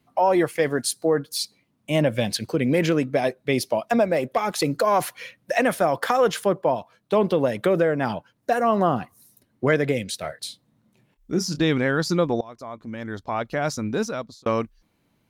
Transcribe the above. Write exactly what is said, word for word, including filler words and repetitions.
all your favorite sports and events, including Major League ba- Baseball, M M A, boxing, golf, the N F L, college football. Don't delay. Go there now. Bet online, where the game starts. This is David Harrison of the Locked On Commanders podcast, and this episode